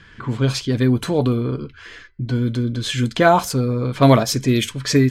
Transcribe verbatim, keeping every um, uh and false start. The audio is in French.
découvrir ce qu'il y avait autour de, de, de, de ce jeu de cartes. Enfin voilà, c'était, je trouve que c'est